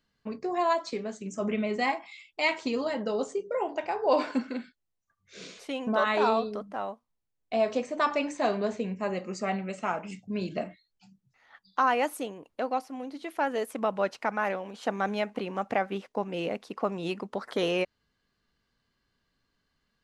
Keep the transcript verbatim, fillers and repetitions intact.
muito relativo, assim. Sobremesa é, é aquilo, é doce e pronto, acabou. Sim, Mas, total, total. É, o que, que você tá pensando, assim, fazer pro seu aniversário de comida? Ah, e assim, eu gosto muito de fazer esse bobó de camarão e chamar minha prima pra vir comer aqui comigo, porque